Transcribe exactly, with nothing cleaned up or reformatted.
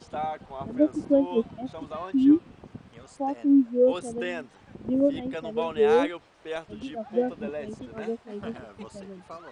Está com a Friends Tour. Estamos aonde, Gil? Em Ostend. Ostend. Fica no balneário perto de Punta del Este, né? Você que falou.